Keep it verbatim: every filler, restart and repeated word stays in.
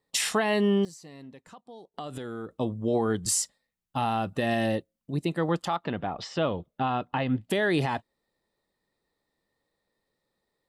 trends and a couple other awards uh, that we think are worth talking about. So uh, I am very happy